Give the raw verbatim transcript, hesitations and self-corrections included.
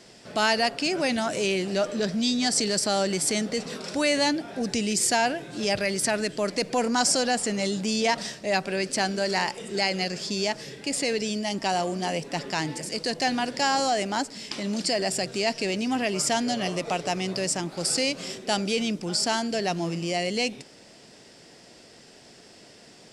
Para que bueno, eh, lo, los niños y los adolescentes puedan utilizar y a realizar deporte por más horas en el día, eh, aprovechando la, la energía que se brinda en cada una de estas canchas. Esto está enmarcado además en muchas de las actividades que venimos realizando en el departamento de San José, también impulsando la movilidad eléctrica.